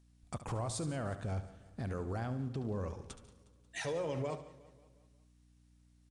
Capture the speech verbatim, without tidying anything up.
across America and around the world. Hello and welcome.